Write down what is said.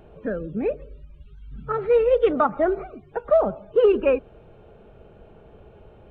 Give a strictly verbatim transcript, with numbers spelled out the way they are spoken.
Told me? Arthur Higginbottom? Of course. He gave...